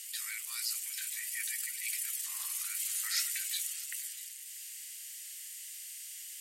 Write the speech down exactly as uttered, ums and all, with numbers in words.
teilweise unter der Erde gelegene Bar halb verschüttet.